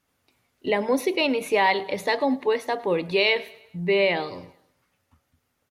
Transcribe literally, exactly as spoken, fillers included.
La música inicial está compuesta por Jeff Beal.